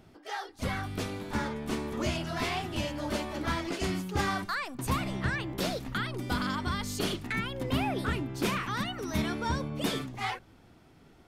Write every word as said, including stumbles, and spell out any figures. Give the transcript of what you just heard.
Go jump up, wiggle and giggle with the Mother Goose Club. I'm Teddy. I'm Beep. I'm Baba Sheep. I'm Mary. I'm Jack. I'm Little Bo Peep.